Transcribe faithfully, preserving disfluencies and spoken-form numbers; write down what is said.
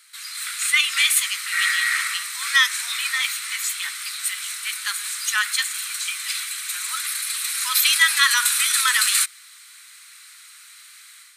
Seis meses que estoy viniendo aquí. Una comida especial. Estas muchachas y este el administrador cocinan a las mil maravillas.